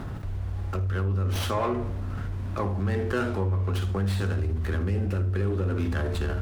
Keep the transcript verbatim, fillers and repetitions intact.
El preu del sòl augmenta com a conseqüència de l'increment del preu de l'habitatge.